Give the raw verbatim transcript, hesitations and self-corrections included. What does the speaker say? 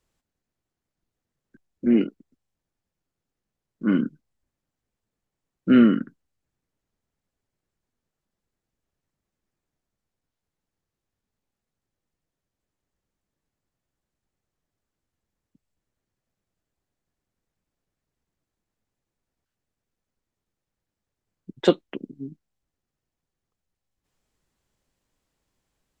うん、うん、うん、ちょっと、